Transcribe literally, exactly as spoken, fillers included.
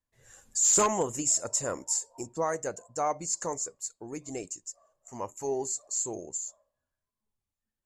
Some of these attempts imply that Darby's concepts originated from a false source.